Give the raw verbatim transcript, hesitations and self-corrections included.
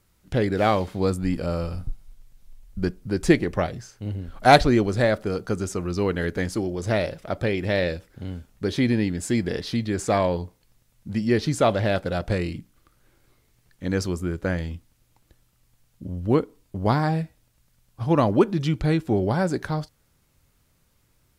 paid it off was the uh, the the ticket price. Mm-hmm. Actually, it was half the because it's a resort and everything, so it was half. I paid half, mm. but she didn't even see that. She just saw the yeah, she saw the half that I paid, and this was the thing. What? Why? Hold on. What did you pay for? Why is it cost?